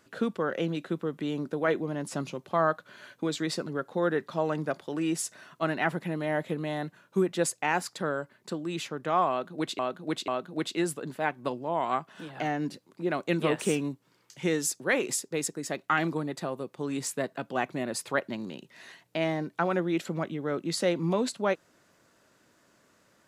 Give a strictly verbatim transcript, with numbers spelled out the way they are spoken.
Cooper, Amy Cooper being the white woman in Central Park, who was recently recorded calling the police on an African-American man who had just asked her to leash her dog, which dog, which dog, which is in fact the law, yeah. and, you know, invoking yes. his race, basically saying, I'm going to tell the police that a black man is threatening me. And I want to read from what you wrote. You say, most white